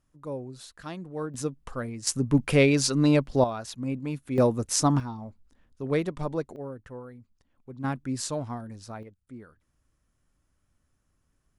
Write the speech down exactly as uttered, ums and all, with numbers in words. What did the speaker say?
goes, kind words of praise, the bouquets and the applause made me feel that somehow the way to public oratory would not be so hard as I had feared.